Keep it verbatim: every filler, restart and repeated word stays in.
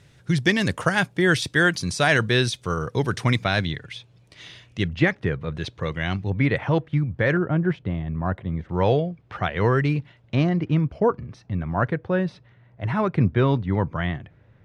who's been in the craft beer, spirits, and cider biz for over twenty-five years. The objective of this program will be to help you better understand marketing's role, priority, and importance in the marketplace and how it can build your brand.